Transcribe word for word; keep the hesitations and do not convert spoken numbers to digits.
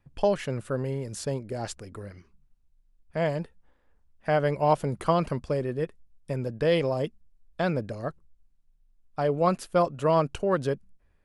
propulsion for me in Saint Ghastly Grim. And, having often contemplated it in the daylight and the dark, I once felt drawn towards it